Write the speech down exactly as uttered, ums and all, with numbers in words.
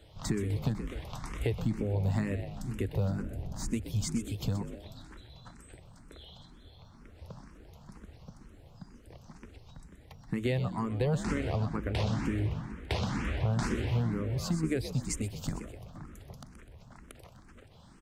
to you can hit people in the head and get the sneaky, sneaky kill. And again, on their screen, I look like a normal dude. Alright, here we go. Let's see if we get a sneaky, sneaky kill.